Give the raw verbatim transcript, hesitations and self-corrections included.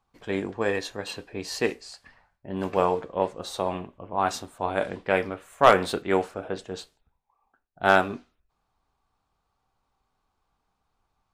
where this recipe sits in the world of A Song of Ice and Fire and Game of Thrones that the author has just um,